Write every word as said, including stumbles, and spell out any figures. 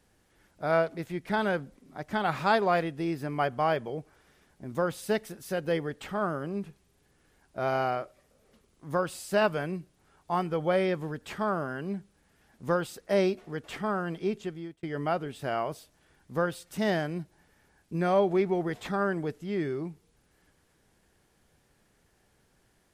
Uh, if you kind of, I kind of highlighted these in my Bible. In verse six, it said they returned. Uh, verse seven, on the way of return. Verse eight, return each of you to your mother's house. Verse ten, no, we will return with you.